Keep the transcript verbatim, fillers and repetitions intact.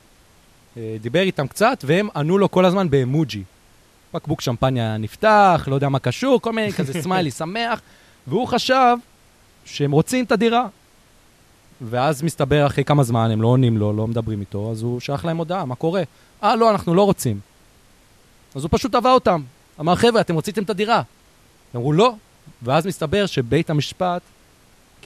דיבר איתם קצת, והם ענו לו כל הזמן באמוג'י. בקבוק שמפניה נפתח, לא יודע מה קשור, כל מיני כזה סמיילי שמח, והוא חשב שהם רוצים את הדירה. ואז מסתבר אחרי כמה זמן, הם לא עונים לו, לא מדברים איתו, אז הוא שלח להם הודעה, מה קורה? אה, לא, אנחנו לא רוצים. אז הוא פשוט טבע אותם. אמר, חבר'ה, אתם רציתם את הדירה. אמרו, לא. ואז מסתבר שבית המשפט